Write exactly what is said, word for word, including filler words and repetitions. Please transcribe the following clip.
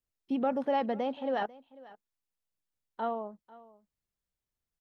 في برضه طلع بدائل حلوه قوي. اه.